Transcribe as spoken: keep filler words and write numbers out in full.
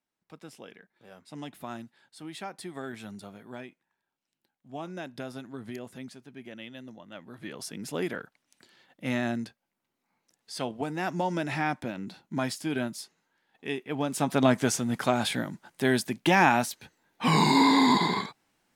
put this later. Yeah. So I'm like, fine. So we shot two versions of it, right? One that doesn't reveal things at the beginning and the one that reveals things later. And so when that moment happened, my students, it, it went something like this in the classroom. There's the gasp.